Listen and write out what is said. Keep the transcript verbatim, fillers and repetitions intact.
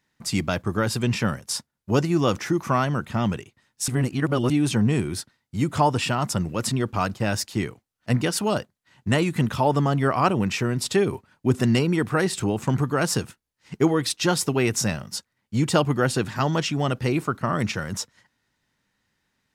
To you by Progressive Insurance. Whether you love true crime or comedy, Sabrina Earbell reviews or news, you call the shots on what's in your podcast queue. And guess what? Now you can call them on your auto insurance too with the Name Your Price tool from Progressive. It works just the way it sounds. You tell Progressive how much you want to pay for car insurance.